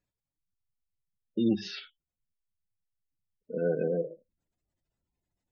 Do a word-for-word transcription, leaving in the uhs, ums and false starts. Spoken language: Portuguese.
Isso. É...